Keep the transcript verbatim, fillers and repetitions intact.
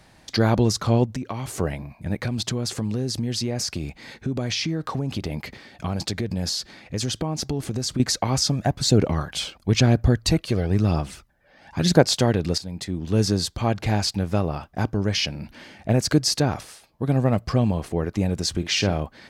Drabble is called The Offering, and it comes to us from Liz Mierzejewski, who by sheer coinkydink, honest to goodness, is responsible for this week's awesome episode art, which I particularly love. I just got started listening to Liz's podcast novella, Apparition, and it's good stuff. We're going to run a promo for it at the end of this week's show,